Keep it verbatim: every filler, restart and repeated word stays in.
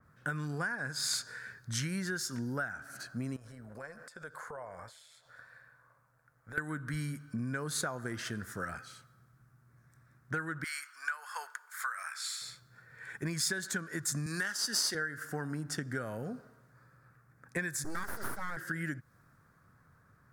Unless Jesus left, meaning he went to the cross, there would be no salvation for us. There would be no hope for us. And he says to him, it's necessary for me to go, and it's necessary for you to